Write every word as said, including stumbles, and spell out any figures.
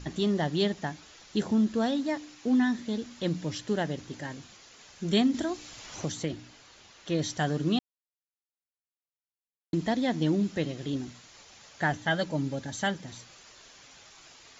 una tienda abierta y junto a ella un ángel en postura vertical. Dentro, José, que está durmiendo en la indumentaria de un peregrino, calzado con botas altas.